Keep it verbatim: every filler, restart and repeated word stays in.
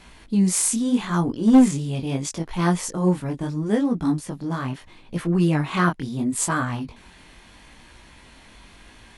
You see how easy it is to pass over the little bumps of life if we are happy inside.